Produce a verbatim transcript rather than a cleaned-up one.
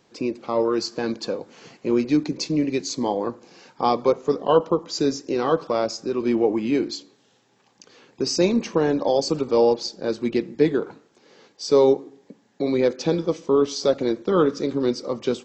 fifteenth power is femto. And we do continue to get smaller, uh, but for our purposes in our class, it'll be what we use. The same trend also develops as we get bigger. So when we have ten to the first, second, and third, it's increments of just